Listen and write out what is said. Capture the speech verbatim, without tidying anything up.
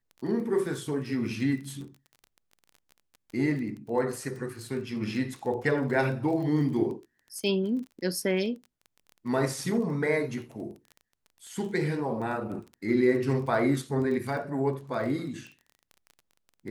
Um professor de jiu-jitsu, ele pode ser professor de jiu-jitsu em qualquer lugar do mundo. Sim, eu sei. Mas se um médico super renomado, ele é de um país, quando ele vai para o outro país,